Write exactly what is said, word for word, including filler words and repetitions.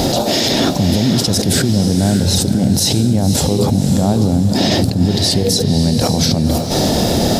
Und wenn ich das Gefühl habe, nein, das wird mir in zehn Jahren vollkommen egal sein, dann wird es jetzt im Moment auch schon